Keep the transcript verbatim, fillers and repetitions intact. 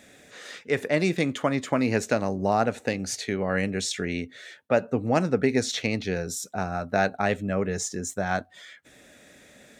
If anything, twenty twenty has done a lot of things to our industry, but the one of the biggest changes uh, that I've noticed is that